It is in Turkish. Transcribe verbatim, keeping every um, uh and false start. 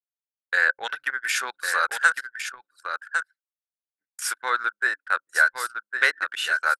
Eee, onun gibi bir şey oldu Eee, zaten. Onun gibi bir şey oldu zaten. Spoiler değil tabii yani. Spoiler değil belli tabii bir şey yani. zaten.